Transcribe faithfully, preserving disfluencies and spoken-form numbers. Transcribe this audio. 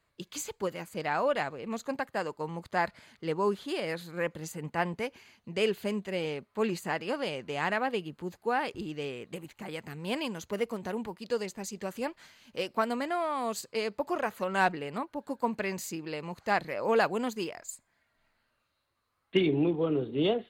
¿Y qué se puede hacer ahora? Hemos contactado con Mukhtar Lebouhi, es representante del Centre Polisario de, de Áraba, de Guipúzcoa y de, de Vizcaya también, y nos puede contar un poquito de esta situación, eh, cuando menos eh, poco razonable, ¿no? Poco comprensible. Mukhtar, hola, buenos días. Sí, muy buenos días.